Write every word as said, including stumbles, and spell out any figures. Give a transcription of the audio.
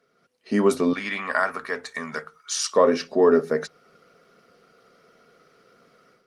He was the leading advocate in the Scottish Court of Exchequer.